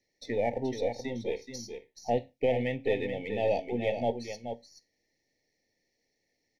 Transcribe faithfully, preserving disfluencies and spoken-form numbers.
ciudad rusa Simberg, actualmente denominada Ulyanovsk.